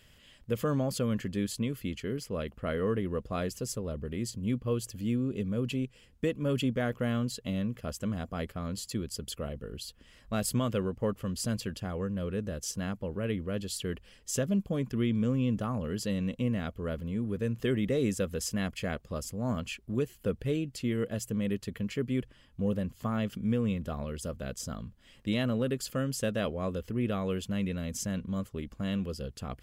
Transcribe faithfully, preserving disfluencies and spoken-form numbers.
The firm also introduced new features like priority replies to celebrities, new post view emoji, Bitmoji backgrounds, and custom app icons to its subscribers. Last month, a report from Sensor Tower noted that Snap already registered seven point three million dollars in in-app revenue within thirty days of the Snapchat Plus launch, with the paid tier estimated to contribute more than five million dollars of that sum. The analytics firm said that while the three dollars and ninety-nine cents monthly plan was a top